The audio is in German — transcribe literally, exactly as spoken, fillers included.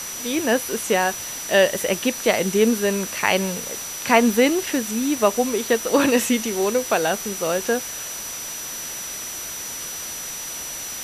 Es ist ja, äh, es ergibt ja in dem Sinn keinen keinen Sinn für sie, warum ich jetzt ohne sie die Wohnung verlassen sollte.